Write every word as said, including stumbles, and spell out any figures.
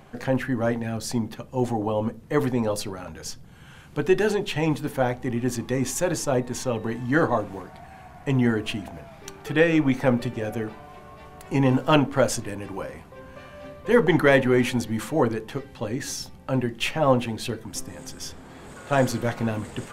The country right now seems to overwhelm everything else around us. But that doesn't change the fact that it is a day set aside to celebrate your hard work and your achievement. Today we come together in an unprecedented way. There have been graduations before that took place under challenging circumstances, times of economic depression.